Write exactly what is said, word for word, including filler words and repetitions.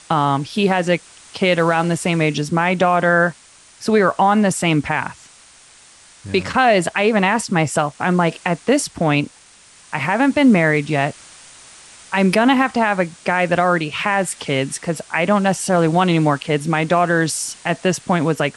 Um, he has a kid around the same age as my daughter. So we were on the same path. Yeah. Because I even asked myself, I'm like, at this point, I haven't been married yet. I'm going to have to have a guy that already has kids because I don't necessarily want any more kids. My daughter's at this point was like